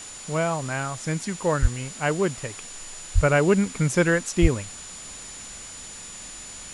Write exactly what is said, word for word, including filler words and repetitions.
Well, now, since you corner me, I would take it, but I wouldn't consider it stealing.